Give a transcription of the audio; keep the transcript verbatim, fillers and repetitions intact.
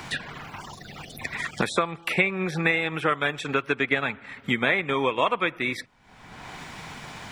Now, some kings' names are mentioned at the beginning. You may know a lot about these